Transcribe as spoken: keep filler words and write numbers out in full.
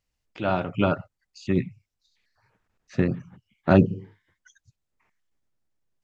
Claro, claro. Sí, sí. Hay,